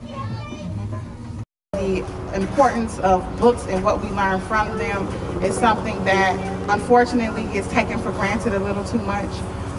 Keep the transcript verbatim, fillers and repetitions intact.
The importance of books and what we learn from them is something that unfortunately gets taken for granted a little too much.